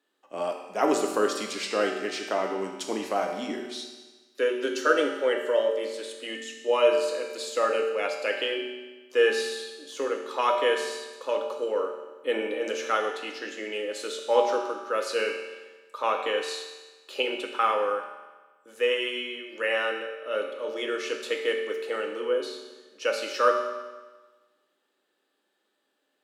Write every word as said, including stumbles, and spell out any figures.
Uh, that was the first teacher strike in Chicago in twenty-five years. The, the turning point for all of these disputes was at the start of last decade. This sort of caucus called CORE in, in the Chicago Teachers Union. It's this ultra-progressive caucus, came to power. They ran a, a leadership ticket with Karen Lewis, Jesse Sharp